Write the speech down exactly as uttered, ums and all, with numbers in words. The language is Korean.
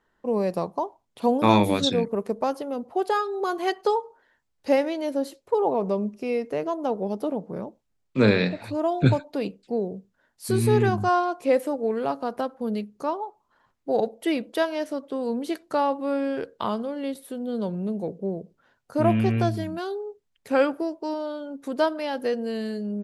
프로에다가 정상 어, 수수료 맞아요. 그렇게 빠지면 포장만 해도 배민에서 십 퍼센트가 넘게 떼간다고 하더라고요. 네. 뭐 그런 것도 있고, 음, 수수료가 계속 올라가다 보니까, 뭐 업주 입장에서도 음식값을 안 올릴 수는 없는 거고, 그렇게 음, 따지면 결국은 부담해야 되는